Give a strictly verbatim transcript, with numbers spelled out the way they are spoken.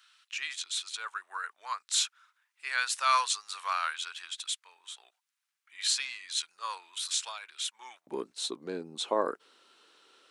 Jesus is everywhere at once. He has thousands of eyes at his disposal. He sees and knows the slightest movements of men's hearts.